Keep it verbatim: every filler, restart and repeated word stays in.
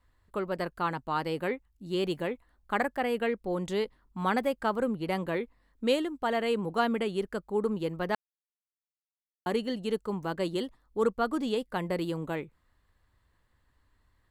கொள்வதற்கான பாதைகள், ஏரிகள், கடற்கரைகள் போன்று மனதைக் கவரும் இடங்கள் மேலும் பலரை முகாமிட ஈர்க்கக்கூடும் என்பதால், அருகில் இருக்கும் வகையில் ஒரு பகுதியைக் கண்டறியுங்கள்.